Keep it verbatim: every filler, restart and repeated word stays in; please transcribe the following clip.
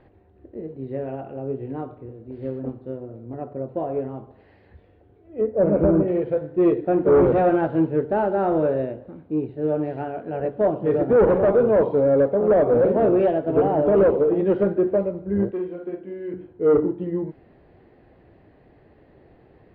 dice la, la vicina, che dice non mi rappello poi, io no. E quando diceva una sensibilità, si dona la risposta. Et c'était au repas de noces, à la tablade. Oui, oui, à la tablade. Alors, ils ne sentaient pas non plus, ils étaient coutillous.